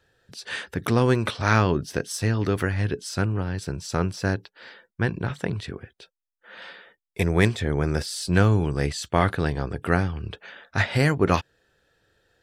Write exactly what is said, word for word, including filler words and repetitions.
The glowing clouds that sailed overhead at sunrise and sunset meant nothing to it. In winter, when the snow lay sparkling on the ground, a hare would often